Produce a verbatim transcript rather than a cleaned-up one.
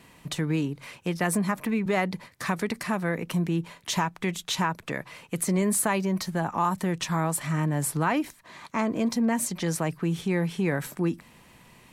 to read. It doesn't have to be read cover to cover. It can be chapter to chapter. It's an insight into the author Charles Hanna's life and into messages like we hear here week